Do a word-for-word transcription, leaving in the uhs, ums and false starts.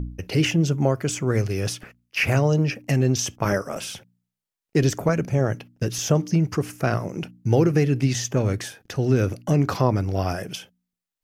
Meditations of Marcus Aurelius challenge and inspire us. It is quite apparent that something profound motivated these Stoics to live uncommon lives.